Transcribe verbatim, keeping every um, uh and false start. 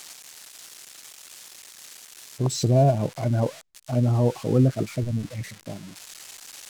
بص بقى، هو- انا هو- انا هو- هقول لك على حاجه من الاخر فعلا.